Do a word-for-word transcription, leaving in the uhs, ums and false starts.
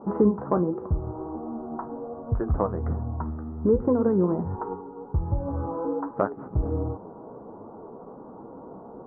Gin Tonic. Gin Tonic. Mädchen oder Junge? Sag ich nicht.